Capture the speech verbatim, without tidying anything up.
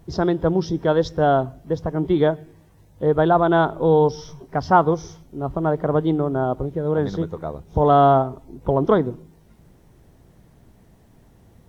precisamente a música desta, desta cantiga, eh, bailábana os casados na zona de Carballino, na provincia de Ourense, pola, pola Antroido.